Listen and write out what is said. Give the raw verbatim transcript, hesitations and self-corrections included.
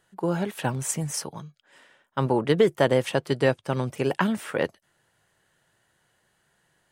och höll fram sin son. Han borde bita dig för att du döpt honom till Alfred.